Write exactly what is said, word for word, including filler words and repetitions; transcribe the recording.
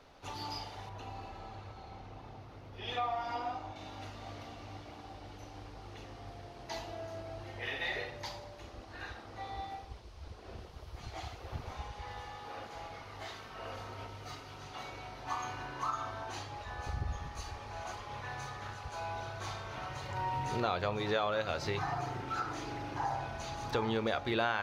Nào trong video đây hả Si? Trông như mẹ Pila.